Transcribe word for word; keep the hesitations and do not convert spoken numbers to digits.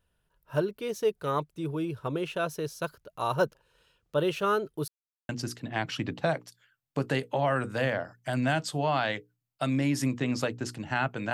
हल्के से काँपती हुई, हमेशा से सख्त आहत, परेशान उस senses can actually detect, but they are there, and that's why amazing things like this can happen.